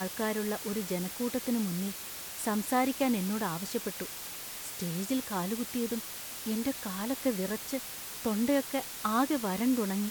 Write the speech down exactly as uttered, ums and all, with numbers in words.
ആൾക്കാരുള്ള ഒരു ജനക്കൂട്ടത്തിനു മുന്നിൽ സംസാരിക്കാൻ എന്നോട് ആവശ്യപ്പെട്ടു. സ്റ്റേജിൽ കാലുകുത്തിയതും എന്റെ കാലൊക്കെ വിറച്ച് തൊണ്ടയൊക്കെ ആകെ വരണ്ടുണങ്ങി.